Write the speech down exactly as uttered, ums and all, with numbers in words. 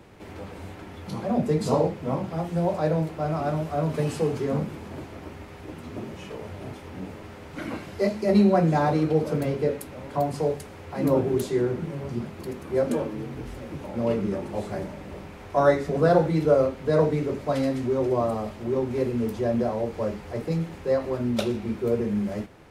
I don't think so. No, no, no I don't. I don't. I don't. I don't think so, Jim. A anyone not able to make it, council? I know who's here. Yep. No idea. Okay. All right. Well, that'll be the that'll be the plan. We'll uh, we'll get an agenda out, but I think that one would be good, and I